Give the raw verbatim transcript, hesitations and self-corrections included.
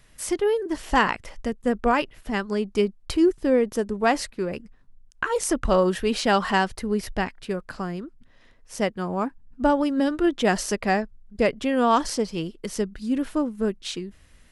Considering the fact that the Bright family did two-thirds of the rescuing, I suppose we shall have to respect your claim, said Nora. But remember, Jessica, that generosity is a beautiful virtue.